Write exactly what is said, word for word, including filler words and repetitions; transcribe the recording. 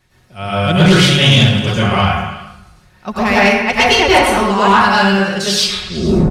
Uh, understand with their eye. Okay. okay. I think that's a lot of just